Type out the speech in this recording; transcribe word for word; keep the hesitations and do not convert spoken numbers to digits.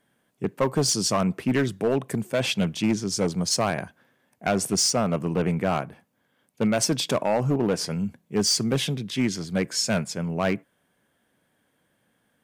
It focuses on Peter's bold confession of Jesus as Messiah, as the Son of the living God. The message to all who will listen is submission to Jesus makes sense in light